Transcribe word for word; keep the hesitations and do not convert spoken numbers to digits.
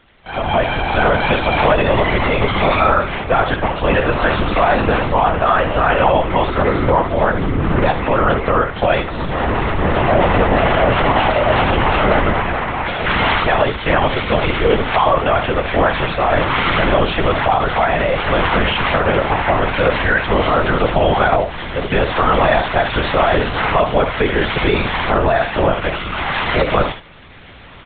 Flight clearance is completed and routine for Gotcha completed the six flight and one nine nine zero Coast Service Northport. Yes, put her in third place. Kelly Sales is looking good and followed Gotcha the full exercise. And though she was bothered by an A-clip, she turned in a performance that appeared to have earned her the gold medal. This is for her last exercise of what figures to be her last Olympics. It was